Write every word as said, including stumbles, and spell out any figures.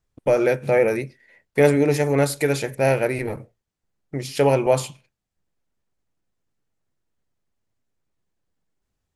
اللي هي الطايرة دي. في ناس بيقولوا شافوا ناس كده شكلها غريبة، مش شبه البشر.